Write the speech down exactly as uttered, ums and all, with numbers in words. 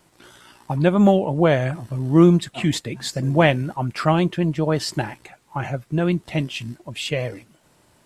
I'm never more aware of a room's acoustics than when I'm trying to enjoy a snack I have no intention of sharing.